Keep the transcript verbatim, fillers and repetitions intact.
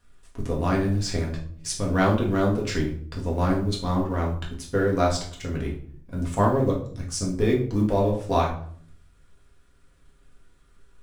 With the line in his hand, he spun round and round the tree till the line was wound round to its very last extremity, and the farmer looked like some big blue-bottle fly.